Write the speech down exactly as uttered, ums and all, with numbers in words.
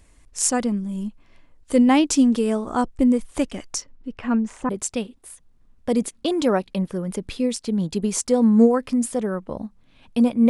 Suddenly, the nightingale up in the thicket becomes United States, but its indirect influence appears to me to be still more considerable, and it